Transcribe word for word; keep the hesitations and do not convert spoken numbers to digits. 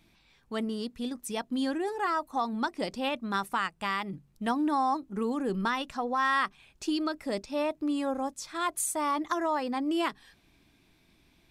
วันนี้พี่ลูกเจี๊ยบมีเรื่องราวของมะเขือเทศมาฝากกันน้องๆรู้หรือไม่คะว่าที่มะเขือเทศมีรสชาติแสนอร่อยนั้นเนี่ย